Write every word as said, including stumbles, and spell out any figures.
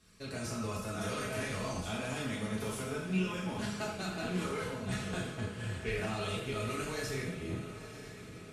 Alcanzando bastante hoy, creo, vamos. Ahora Jaime, con esta oferta ni lo vemos. Ni lo vemos. Pero no, no les voy a seguir aquí.